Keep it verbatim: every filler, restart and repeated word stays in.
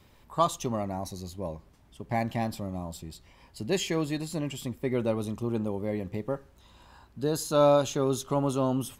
cross-tumor analysis as well, so pan-cancer analyses. So this shows you, this is an interesting figure that was included in the ovarian paper. This uh, shows chromosomes